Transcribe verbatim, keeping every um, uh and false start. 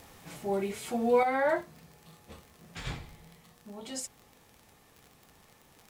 forty-four. We'll just